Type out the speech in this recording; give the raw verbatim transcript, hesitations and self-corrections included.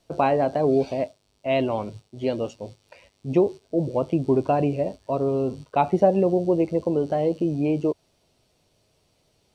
पाया जाता है वो है एलॉन। जी हाँ दोस्तों, जो वो बहुत ही गुणकारी है और काफ़ी सारे लोगों को देखने को मिलता है कि ये जो